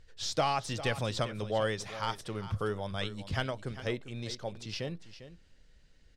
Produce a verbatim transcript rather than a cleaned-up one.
Starts is definitely something the Warriors have to improve on. They, you cannot compete in this competition